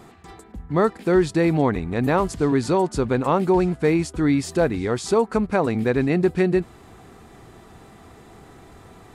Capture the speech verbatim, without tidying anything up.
Merck Thursday morning announced the results of an ongoing phase three study are so compelling that an independent